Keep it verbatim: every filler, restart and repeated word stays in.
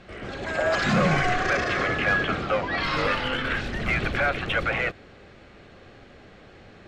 Also, expect to encounter locals. Use the passage up ahead.